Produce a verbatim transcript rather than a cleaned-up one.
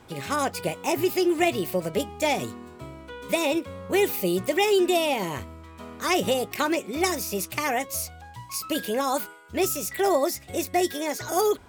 It's hard to get everything ready for the big day. Then we'll feed the reindeer. I hear Comet loves his carrots. Speaking of, Missus Claus is baking us all